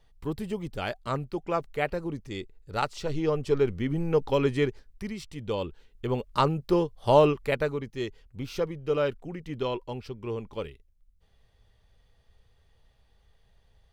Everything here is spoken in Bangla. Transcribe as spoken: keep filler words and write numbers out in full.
প্রতিযোগিতায় আন্তঃক্লাব ক্যাটাগরিতে রাজশাহী অঞ্চলের বিভিন্ন কলেজের তিরিশটি দল এবং আন্তঃহল ক্যাটাগরিতে বিশ্ববিদ্যালয়ের কুড়িটি দল অংশগ্রহণ করে